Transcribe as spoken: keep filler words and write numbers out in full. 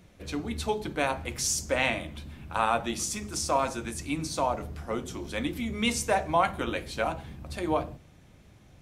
So we talked about Expand, uh, the synthesizer that's inside of Pro Tools. And if you missed that micro lecture, I'll tell you what,